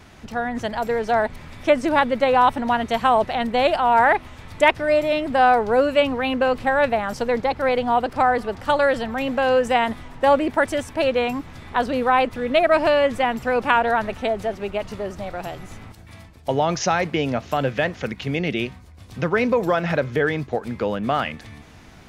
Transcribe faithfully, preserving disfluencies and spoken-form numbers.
Interns and others are kids who had the day off and wanted to help, and they are decorating the roving rainbow caravan. So they're decorating all the cars with colors and rainbows, and they'll be participating as we ride through neighborhoods and throw powder on the kids as we get to those neighborhoods. Alongside being a fun event for the community, the Rainbow Run had a very important goal in mind: